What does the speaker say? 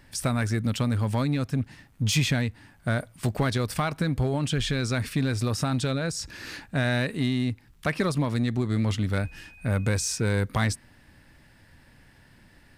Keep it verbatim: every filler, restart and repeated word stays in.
w Stanach Zjednoczonych o wojnie. O tym dzisiaj w Układzie Otwartym. Połączę się za chwilę z Los Angeles i takie rozmowy nie byłyby możliwe bez państwa.